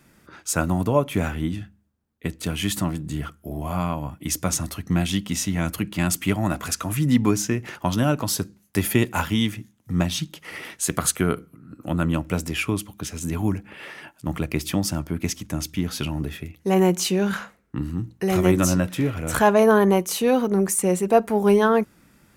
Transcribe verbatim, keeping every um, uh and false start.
C'est un endroit où tu arrives et tu as juste envie de dire « Waouh, il se passe un truc magique ici, il y a un truc qui est inspirant, on a presque envie d'y bosser. » En général, quand cet effet arrive magique, c'est parce qu'on a mis en place des choses pour que ça se déroule. Donc la question, c'est un peu qu'est-ce qui t'inspire ce genre d'effet ? La nature. Mmh. La Travailler natu- dans la nature alors. Travailler dans la nature, donc c'est, c'est pas pour rien